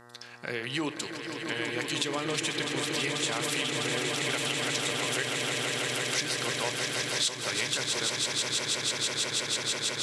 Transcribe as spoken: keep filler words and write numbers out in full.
YouTube, jakieś działalności typu zdjęcia, filmy, grafika czy cokolwiek. Wszystko to są zajęcia, które